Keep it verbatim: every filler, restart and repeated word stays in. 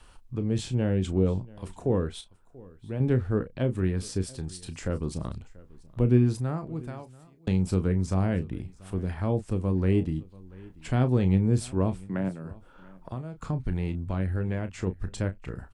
The missionaries will, of course, render her every assistance to Trebizond, but it is not without feelings of anxiety for the health of a lady traveling in this rough manner, unaccompanied by her natural protector.